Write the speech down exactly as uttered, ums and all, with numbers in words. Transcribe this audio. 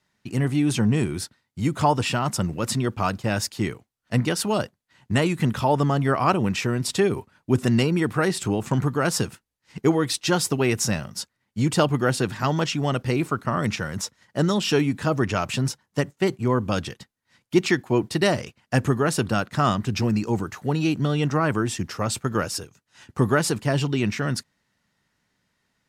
Interviews or news, you call the shots on what's in your podcast queue. And guess what? Now you can call them on your auto insurance too, with the Name Your Price tool from Progressive. It works just the way it sounds. You tell Progressive how much you want to pay for car insurance, and they'll show you coverage options that fit your budget. Get your quote today at Progressive dot com to join the over twenty-eight million drivers who trust Progressive. Progressive Casualty Insurance.